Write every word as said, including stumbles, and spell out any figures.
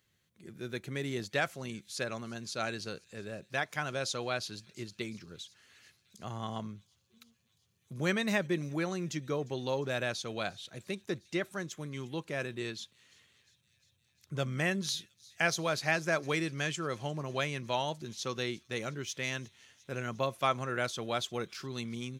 the, the committee has definitely said on the men's side is a, that that kind of S O S is, is dangerous. Um, women have been willing to go below that S O S. I think the difference when you look at it is the men's S O S has that weighted measure of home and away involved, and so they, they understand that an above five hundred S O S, what it truly means.